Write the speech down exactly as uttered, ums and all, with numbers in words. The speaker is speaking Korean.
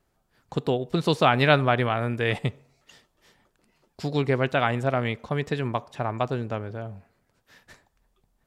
그것도 오픈소스 아니라는 말이 많은데 구글 개발자가 아닌 사람이 커밋해주면 막 잘 안 받아준다면서요.